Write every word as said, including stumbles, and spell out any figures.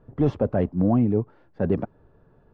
Plus, peut-être moins, là. Ça dépend.